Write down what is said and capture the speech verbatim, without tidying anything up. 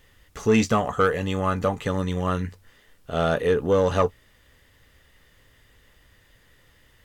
Please don't hurt anyone. Don't kill anyone. Uh, it will help